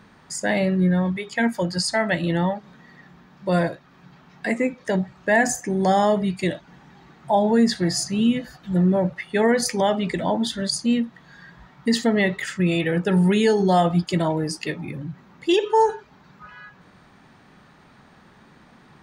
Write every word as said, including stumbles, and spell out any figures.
saying, you know, be careful, discernment, you know. But I think the best love you can always receive, the more purest love you can always receive, is from your Creator, the real love He can always give you. People